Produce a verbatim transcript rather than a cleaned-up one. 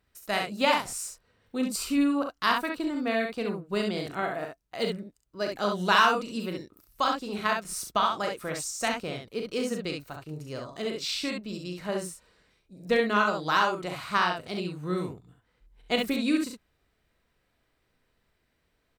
that, yes, when two African-American women are uh, like allowed to even fucking have the spotlight for a second, it is a big fucking deal. And it should be, because they're not allowed to have any room. And for you to